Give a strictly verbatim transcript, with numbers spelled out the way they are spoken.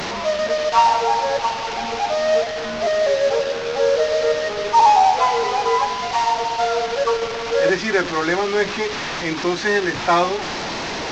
Es decir, el problema no es que entonces el Estado